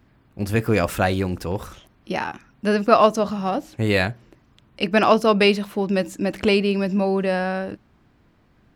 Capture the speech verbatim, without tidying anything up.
ontwikkel je al vrij jong, toch? Ja, dat heb ik wel altijd al gehad. Ja. Ik ben altijd al bezig bijvoorbeeld met, met kleding, met mode.